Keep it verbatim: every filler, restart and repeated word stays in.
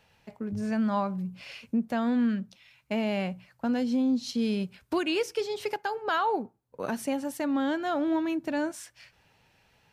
século dezenove. Então, é, quando a gente... Por isso que a gente fica tão mal. Assim, essa semana, um homem trans